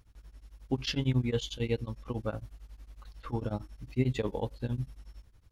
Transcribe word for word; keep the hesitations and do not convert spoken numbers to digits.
Uczynił jeszcze jedną próbę, która wiedział o tym,